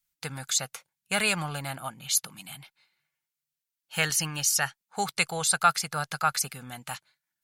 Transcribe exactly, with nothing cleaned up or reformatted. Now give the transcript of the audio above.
pettymykset ja riemullinen onnistuminen. Helsingissä huhtikuussa kaksituhattakaksikymmentä